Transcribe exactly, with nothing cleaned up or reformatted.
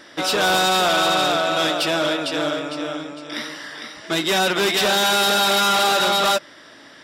مگر بکر